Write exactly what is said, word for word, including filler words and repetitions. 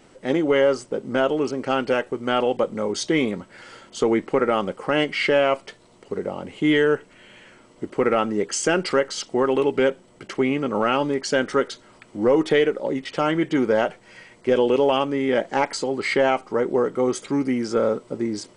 anywheres that metal is in contact with metal but no steam. So we put it on the crankshaft, put it on here, we put it on the eccentrics, squirt a little bit between and around the eccentrics, rotate it each time you do that, get a little on the uh, axle, the shaft, right where it goes through these, uh, these